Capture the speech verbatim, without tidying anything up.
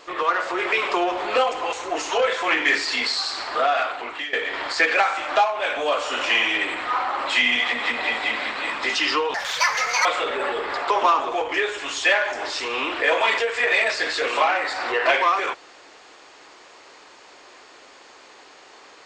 O Dória foi e inventou. Não, os dois foram imbecis, né? Porque você grafitar um negócio de, de, de, de, de, de, de tijolo tomado no começo do século, sim, é uma interferência que você faz. E é tomado.